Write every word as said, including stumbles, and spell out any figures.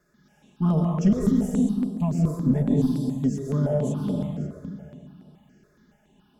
Well, Jesus has submitted his word.